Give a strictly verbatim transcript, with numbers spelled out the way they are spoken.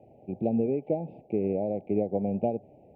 El plan de becas, que ahora quería comentar,